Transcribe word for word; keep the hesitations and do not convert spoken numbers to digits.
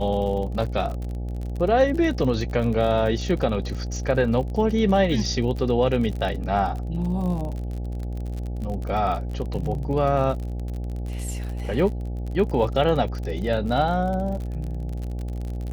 なんか、プライベートの時間がいっしゅうかんのうちふつかで残り毎日仕事で終わるみたいなのがちょっと僕はですよね。よ、よくわからなくて、いやな